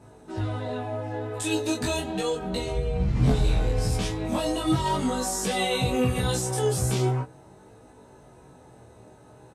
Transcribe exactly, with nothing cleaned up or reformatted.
To the good old days when the mama sang us to sleep.